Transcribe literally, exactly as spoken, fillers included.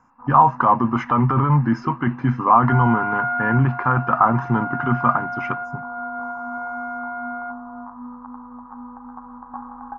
Die Aufgabe bestand darin, die subjektiv wahrgenommene Ähnlichkeit der einzelnen Begriffe einzuschätzen.